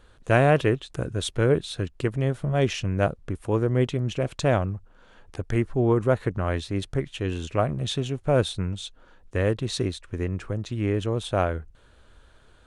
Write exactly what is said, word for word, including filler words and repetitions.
They added that the spirits had given information that before the mediums left town, the people would recognize these pictures as likenesses of persons there deceased within twenty years or so.